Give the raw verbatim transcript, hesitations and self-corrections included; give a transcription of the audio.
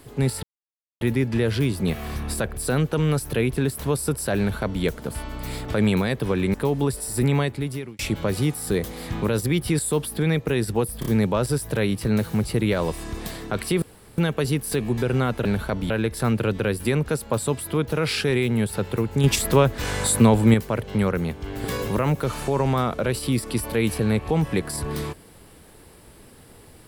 среды для жизни с акцентом на строительство социальных объектов. Помимо этого, Ленинская область занимает лидирующие позиции в развитии собственной производственной базы строительных материалов. Активная позиция губернаторных объектов Александра Дрозденко способствует расширению сотрудничества с новыми партнерами. В рамках форума «Российский строительный комплекс»